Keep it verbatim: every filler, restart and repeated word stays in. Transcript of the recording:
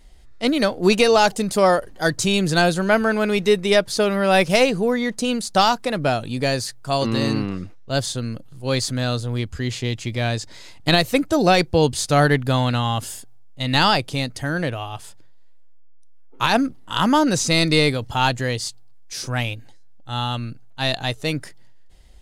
And, you know, we get locked into our, our teams, and I was remembering when we did the episode, and we were like, hey, who are your teams talking about? You guys called mm. in, left some voicemails, and we appreciate you guys. And I think the light bulb started going off, and now I can't turn it off. I'm I'm on the San Diego Padres train. Um, I, I think